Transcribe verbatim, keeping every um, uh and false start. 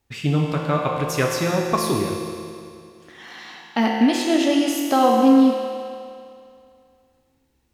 Chinom taka aprecjacja pasuje. E, Myślę, że jest to wynik